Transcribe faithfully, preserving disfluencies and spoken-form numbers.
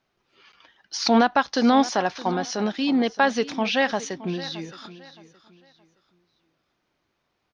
Son appartenance à la franc-maçonnerie n'est pas étrangère à cette mesure.